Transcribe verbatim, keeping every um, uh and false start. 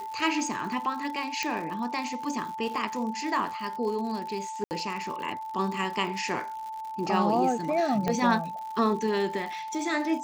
他是想让他帮他干事儿，然后但是不想被大众知道他雇佣了这四个杀手来帮他干事儿，你知道我意思吗？哦、就像嗯，对对对，就像这